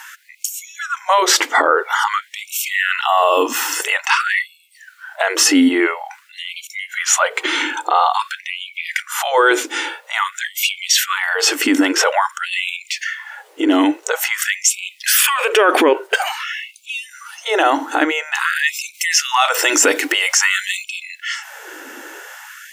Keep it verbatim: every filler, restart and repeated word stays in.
For the most part, I'm a big fan of the entire M C U. Movies like uh, Up and Down, Back and Forth, you know, there are a few misfires, a few things that weren't brilliant, you know, a few things for the Dark World. You know, I mean, I think there's a lot of things that could be examined.